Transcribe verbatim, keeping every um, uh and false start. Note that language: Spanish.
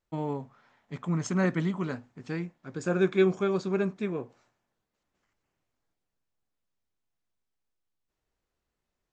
como, es como una escena de película, ¿cachai? A pesar de que es un juego súper antiguo.